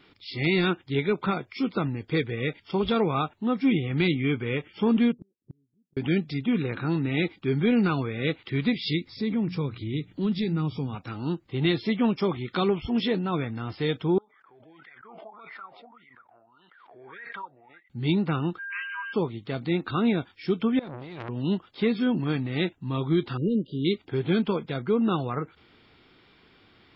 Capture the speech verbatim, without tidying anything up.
셴양 예급카 주담네 페베 소자와 응업주 예매 유베 손두 든 디두 레강네 덤빌나웨 뒤듭시 세종 초기 운지 나소마당 데네 세종 초기 갈롭 송셰 나웨 나세투 민당 속이 잡된 강야 슈투비아 롱 제주 뭐네 먹유 당연기 베던토 잡교 나와